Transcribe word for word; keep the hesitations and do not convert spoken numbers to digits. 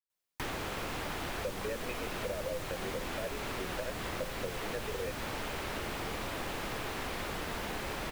També administrava els aniversaris brindats per Paulina Torrent.